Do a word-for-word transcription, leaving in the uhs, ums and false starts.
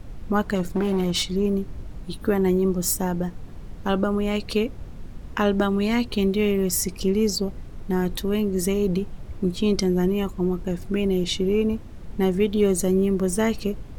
mwaka elfu mbili na ishirini ikiwa na nyimbo saba. Albamu yake albamu yake ndio iliyosikilizwa na watu wengi zaidi nchini Tanzania kwa mwaka elfu mbili na ishirini, na video za nyimbo zake